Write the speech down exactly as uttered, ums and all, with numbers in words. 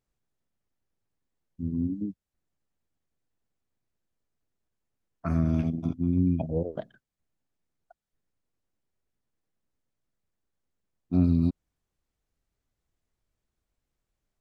อืมอ่าโอ้อืม